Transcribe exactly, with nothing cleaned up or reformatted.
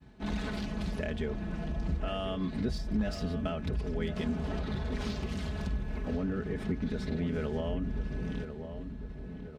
Dad joke. Um, this nest is about to awaken. I wonder if we could just leave it alone. Leave it alone.